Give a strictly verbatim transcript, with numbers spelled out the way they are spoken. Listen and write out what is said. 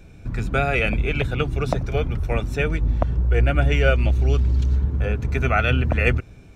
كسبها، يعني ايه اللي خلاهم في روسيا يكتبوها بالفرنساوي بينما هي المفروض تتكتب على الاقل بالعبري.